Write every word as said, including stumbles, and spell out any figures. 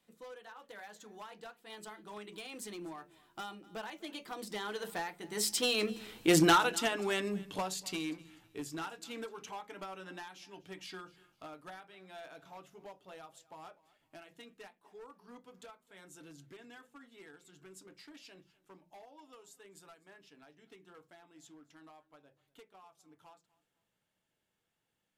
floated out there as to why Duck fans aren't going to games anymore. Um, but I think it comes down to the fact that this team is not a ten-win plus team. It's not a team that we're talking about in the national picture, uh, grabbing a, a college football playoff spot. And I think that core group of Duck fans that has been there for years, there's been some attrition from all of those things that I mentioned. I do think there are families who were turned off by the kickoffs and the cost.